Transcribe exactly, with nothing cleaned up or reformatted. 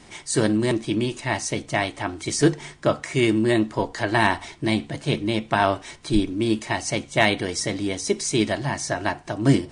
ส่วนเมืองที่มีค่าใช้จ่ายต่ำที่สุดก็คือเมืองโพคาลาในประเทศเนปาลที่มีค่าใช้จ่ายโดยเฉลี่ยสิบสี่ดอลลาร์สหรัฐต่อมื้อ